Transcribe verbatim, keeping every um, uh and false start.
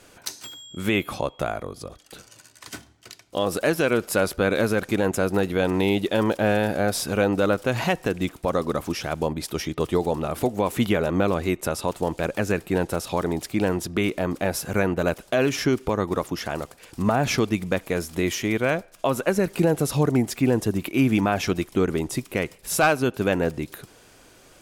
Véghatározat. Az ezerötszáz per ezerkilencszáznegyvennégy em e es rendelete hetedik paragrafusában biztosított jogomnál fogva figyelemmel a hétszázhatvan per ezerkilencszázharminckilenc bé em es rendelet első paragrafusának második bekezdésére az ezerkilencszázharminckilencedik évi második törvénycikkely százötvenedik